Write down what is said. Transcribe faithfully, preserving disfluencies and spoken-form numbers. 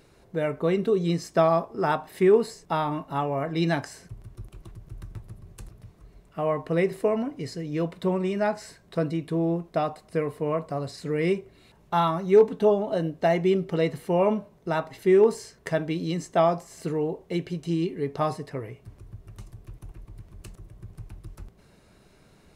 We are going to install LabFuse on our Linux. Our platform is Ubuntu Linux twenty-two point zero four point three. On Ubuntu and Debian platform, LabFuse can be installed through apt repository.